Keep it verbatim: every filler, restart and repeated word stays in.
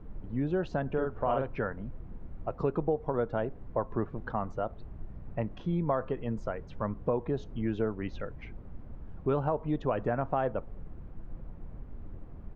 user-centered product journey, a clickable prototype or proof of concept, and key market insights from focused user research. We'll help you to identify the